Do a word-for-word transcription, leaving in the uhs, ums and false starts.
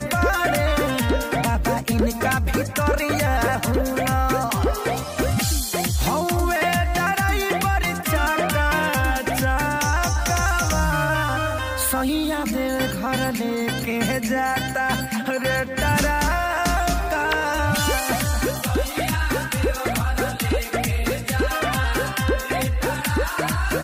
बारे बाबा इनका भितरिया हुआ हौवे ड्राइवर चाका चाकावा सैया देव घर लेके जाता रे तारा